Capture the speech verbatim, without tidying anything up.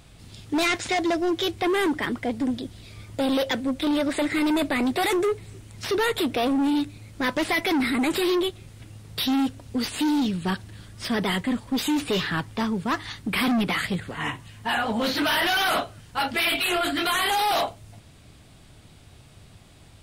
मैं आप सब लोगों के तमाम काम कर दूंगी। पहले अब्बू के लिए गुसलखाने में पानी तो रख दूं, सुबह के गए हुए हैं, वापस आकर नहाना चाहेंगे। ठीक उसी वक्त सौदागर खुशी से हाँफता हुआ घर में दाखिल हुआ। हुस्न वालो, अब बेटी हुस्न वालो।